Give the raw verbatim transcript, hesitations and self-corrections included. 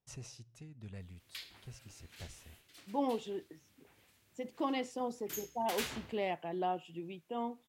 Nécessité de la lutte. Qu'est-ce qui s'est passé? Bon, je cette connaissance était pas aussi claire à l'âge de huit ans.